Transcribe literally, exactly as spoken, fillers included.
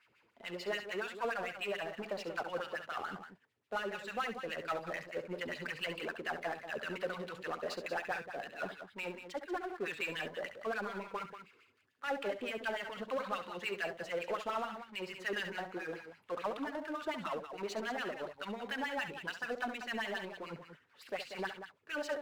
Eli se, että jos kaveri tiedät, että mitä siltä odotetaan, tai jos se vaihtelee kauheasti, että miten esimerkiksi lenkillä pitää käyttäytyä, miten ohitustilanteessa pitää käyttäytyä, niin se kyllä näkyy siinä, että koiralla on niin kuin kaikkea tietää, ja kun se turhautuu siitä, että se ei osaa, niin sitten se yleensä näkyy turhautuminen usein haukkumisena ja levottomuutena ja hihnassa vetämisenä ja niin kuin stressinä. Kyllä se